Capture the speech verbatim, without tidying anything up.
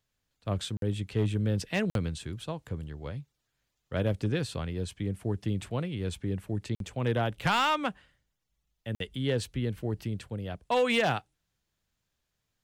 Talk some Rage Occasion men's and women's hoops, all coming your way. Right after this on E S P N fourteen twenty, E S P N fourteen twenty dot com, and the E S P N fourteen twenty app. Oh, yeah.